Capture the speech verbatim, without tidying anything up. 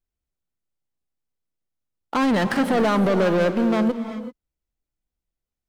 Aynen, kafa lambaları bilmem ne.